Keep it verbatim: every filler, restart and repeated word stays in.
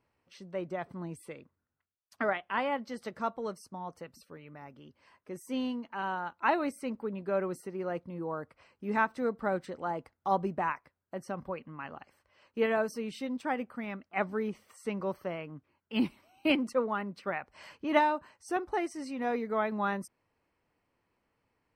should they definitely see. All right, I had just a couple of small tips for you, Maggie, because seeing, uh, I always think when you go to a city like New York, you have to approach it like, I'll be back at some point in my life. You know, so you shouldn't try to cram every single thing in, into one trip. You know, some places, you know, you're going once,